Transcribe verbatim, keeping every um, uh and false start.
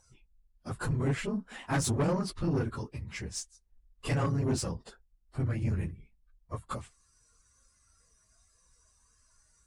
of commercial as well as political interests can only result from a unity of government.